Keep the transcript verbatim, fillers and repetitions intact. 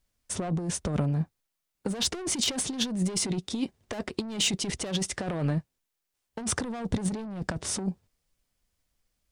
Слабые стороны. За что он сейчас лежит здесь у реки, так и не ощутив тяжесть короны? Он скрывал презрение к отцу,